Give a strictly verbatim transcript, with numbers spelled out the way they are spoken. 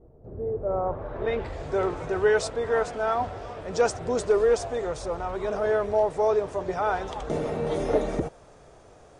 Uh, link the, the rear speakers now and just boost the rear speakers, so now we're going to hear more volume from behind.